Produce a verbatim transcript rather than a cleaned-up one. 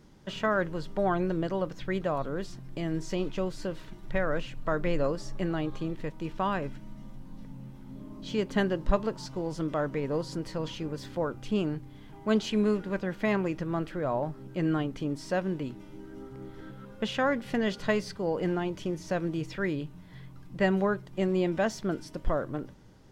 Achard was born the middle of three daughters in Saint Joseph Parish, Barbados, in nineteen fifty-five. She attended public schools in Barbados until she was fourteen, when she moved with her family to Montreal in nineteen seventy. Achard finished high school in nineteen seventy-three, then worked in the investments department